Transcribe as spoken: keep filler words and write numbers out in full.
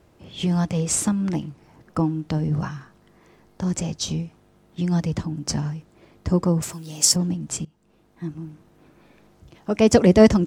與我哋心靈共對話。多謝主與我哋同在，禱告奉耶穌名字，阿門。我繼續嚟到同